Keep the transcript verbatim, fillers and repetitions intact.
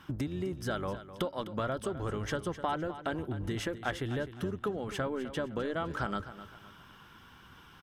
दिल्लींत जालो, तो अकबराचो भरवंशाचो पालक आनी उपदेशक आशिल्ल्या तुर्क वंशावळीच्या बैराम खानाक